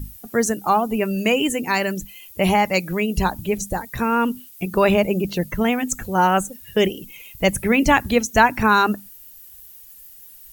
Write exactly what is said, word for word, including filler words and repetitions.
and all the amazing items they have at green top gifts dot com, and go ahead and get your Clarence Claus hoodie. That's green top gifts dot com.